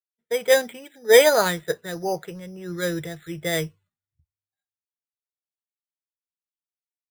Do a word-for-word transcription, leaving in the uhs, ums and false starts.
They don't even realize that they're walking a new road every day.